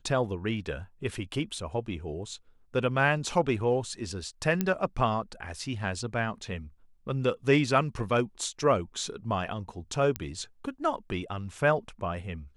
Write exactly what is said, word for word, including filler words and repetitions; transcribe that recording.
tell the reader, if he keeps a hobby horse, that a man's hobby horse is as tender a part as he has about him, and that these unprovoked strokes at my Uncle Toby's could not be unfelt by him.